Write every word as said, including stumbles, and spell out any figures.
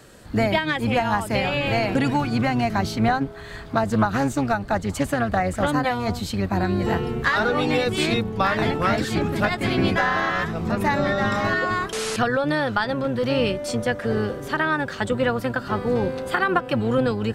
네, 입양하세요. 입양하세요. 네. 네. 그리고 입양에 가시면 마지막 한순간까지 최선을 다해서 그럼요. 사랑해 주시길 바랍니다. 아로미네 집 많은 관심 부탁드립니다. 감사합니다. 결론은 많은 분들이 진짜 그 사랑하는 가족이라고 생각하고 사랑밖에 모르는 우리